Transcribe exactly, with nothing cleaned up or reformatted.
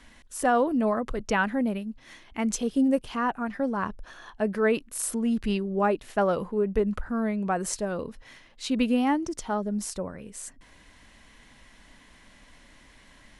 So Nora put down her knitting, and taking the cat on her lap, a great sleepy white fellow who had been purring by the stove, she began to tell them stories.